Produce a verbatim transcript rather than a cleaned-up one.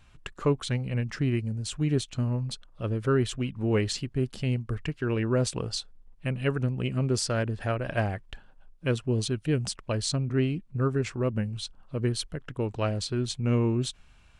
coaxing and entreating in the sweetest tones of a very sweet voice, he became particularly restless, and evidently undecided how to act, as was evinced by sundry nervous rubbings of his spectacle glasses, nose,